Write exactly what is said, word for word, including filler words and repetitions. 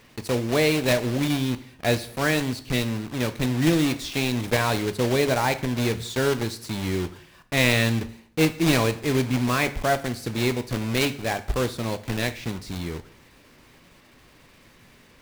It's a way that we as friends can, you know, can really exchange value. It's a way that I can be of service to you. And it, you know, it, it would be my preference to be able to make that personal connection to you.